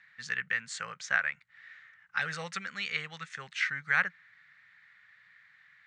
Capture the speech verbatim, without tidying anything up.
that had been so upsetting. I was ultimately able to feel true gratitude.